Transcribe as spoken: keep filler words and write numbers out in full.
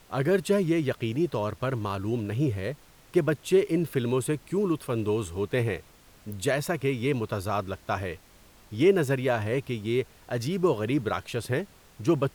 اگرچہ یہ یقینی طور پر معلوم نہیں ہے کہ بچے ان فلموں سے کیوں لطف اندوز ہوتے ہیں، جیسا کہ یہ متضاد لگتا ہے، یہ نظریہ ہے کہ یہ عجیب و غریب راکشس ہیں جو بچوں